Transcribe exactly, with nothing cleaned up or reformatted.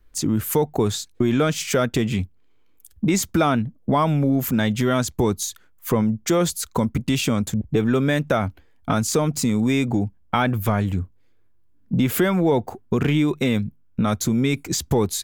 to refocus, relaunch strategy. This plan wan move Nigerian sports from just competition to developmental and something wey go add value. The framework real aim na to make sports